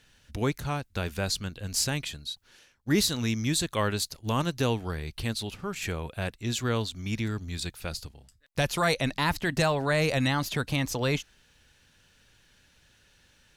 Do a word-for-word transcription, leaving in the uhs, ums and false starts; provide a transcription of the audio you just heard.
Boycott, divestment, and sanctions. Recently, music artist Lana Del Rey canceled her show at Israel's Meteor Music Festival. That's right, and after Del Rey announced her cancellation,